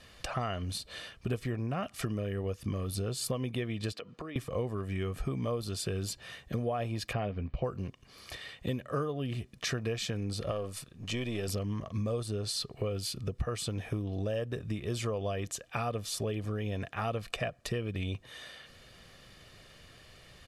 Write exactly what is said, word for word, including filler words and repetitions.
times. But if you're not familiar with Moses, let me give you just a brief overview of who Moses is and why he's kind of important. In early traditions of Judaism, Moses was the person who led the Israelites out of slavery and out of captivity